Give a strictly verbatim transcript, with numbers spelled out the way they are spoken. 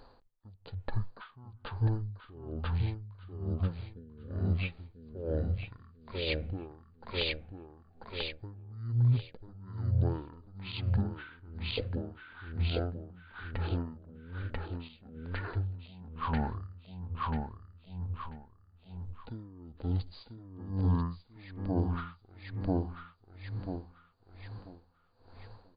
The picture turns out as beautiful as Fonzie expects. I mean, my expressions, expressions, that's the very expression, expression, expression.